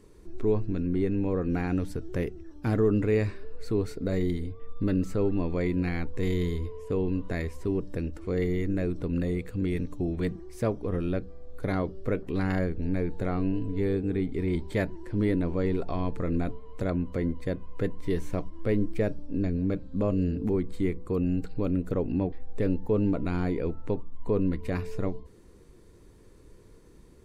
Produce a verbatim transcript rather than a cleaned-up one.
ព្រោះមិនមានមរណានុសតិអរុណរះសួស្ដីមិនសូមអ្វីណាទេសូមតែសួតទាំងទ្វេនៅទំនេរគ្មានគូវិតសុករលឹកក្រោកព្រឹកឡើងនៅត្រង់យើងរីករាយចិត្តគ្មានអ្វីល្អប្រណិតត្រឹមពេញចិត្តពិតជាសុខពេញចិត្តនឹងមិត្តបុណ្យបូជាគុណធ្ងន់គ្រប់មុខទាំងគុណម្ដាយឪពុកគុណម្ចាស់ស្រុក